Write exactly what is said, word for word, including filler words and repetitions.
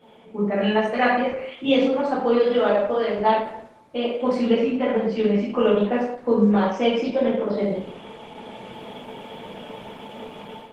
juntar en las terapias, y eso nos ha podido llevar a poder dar eh, posibles intervenciones psicológicas con más éxito en el proceso.